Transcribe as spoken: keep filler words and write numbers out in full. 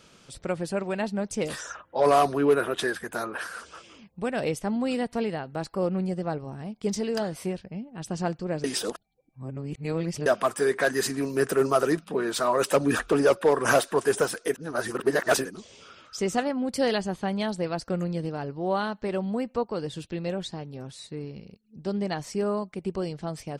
Profesor, buenas noches. Hola, muy buenas noches, ¿qué tal? Bueno, está muy de actualidad Vasco Núñez de Balboa, ¿eh? ¿Quién se lo iba a decir, eh? A estas alturas de... Eso. Bueno, y, y aparte de calles y de un metro en Madrid, pues ahora está muy de actualidad por las protestas en la Ciberbella Cáceres, ¿no? Se sabe mucho de las hazañas de Vasco Núñez de Balboa, pero muy poco de sus primeros años. Eh, ¿Dónde nació? ¿Qué tipo de infancia